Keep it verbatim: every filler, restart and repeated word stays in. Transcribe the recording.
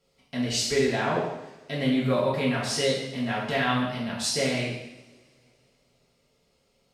and they spit it out, and then you go, okay, now sit, and now down, and now stay.